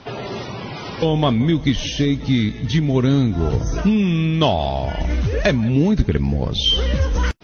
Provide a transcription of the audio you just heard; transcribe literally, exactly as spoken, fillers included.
Toma milkshake de morango. Hum, nó, é muito cremoso.